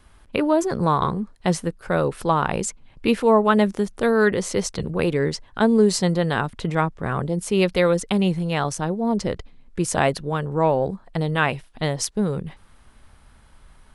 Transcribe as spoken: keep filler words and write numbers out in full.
It wasn't long, as the crow flies, before one of the third assistant waiters unloosened enough to drop round and see if there was anything else I wanted, besides one roll and a knife and a spoon.